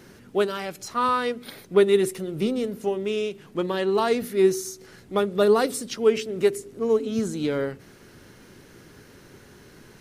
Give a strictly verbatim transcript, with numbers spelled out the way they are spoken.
When I have time, when it is convenient for me, when my life is my, my life situation gets a little easier,